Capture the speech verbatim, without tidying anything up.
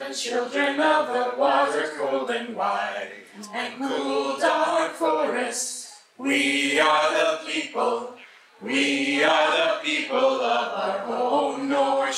The children of the water cold and wide, and cool dark forests. We are the people, we are the people of our own North